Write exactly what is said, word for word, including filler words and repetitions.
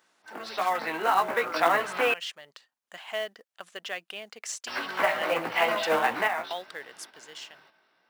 Stars in love, big time punishment. The head of the gigantic steam altered its position.